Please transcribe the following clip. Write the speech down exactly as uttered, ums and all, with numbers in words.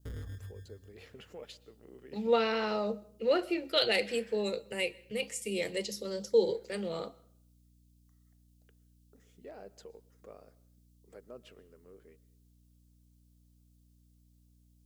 unfortunately, and watch the movie. Wow. What if you've got like people like next to you and they just want to talk? Then what? Yeah, I talk, but but not during the movie.